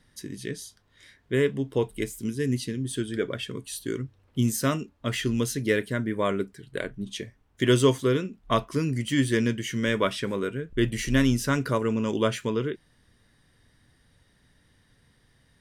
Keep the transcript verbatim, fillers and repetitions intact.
bahsedeceğiz. Ve bu podcast'imize Nietzsche'nin bir sözüyle başlamak istiyorum. İnsan aşılması gereken bir varlıktır der Nietzsche. Filozofların aklın gücü üzerine düşünmeye başlamaları ve düşünen insan kavramına ulaşmaları